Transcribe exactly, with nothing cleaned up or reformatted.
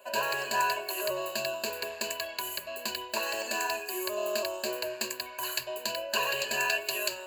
I love you. I love you. I love you.